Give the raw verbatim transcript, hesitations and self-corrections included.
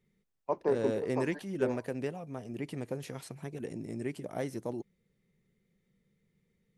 حتى يكون آه مثلا انريكي لما كان بيلعب مع انريكي ما كانش احسن حاجه، لان انريكي عايز يطلع